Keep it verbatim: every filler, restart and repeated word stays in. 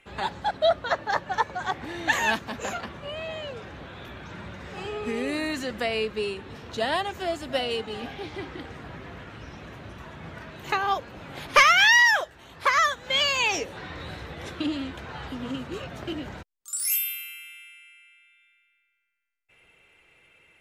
Who's a baby? Jennifer's a baby. Help! Help! Help me!